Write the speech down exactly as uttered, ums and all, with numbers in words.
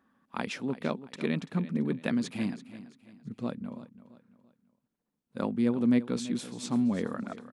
"I shall look out to get into company with them as can," replied Noah. "They'll be able to make us useful some way or another."